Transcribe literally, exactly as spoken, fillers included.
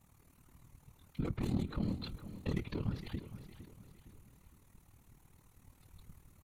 Le pays compte électeurs inscrits.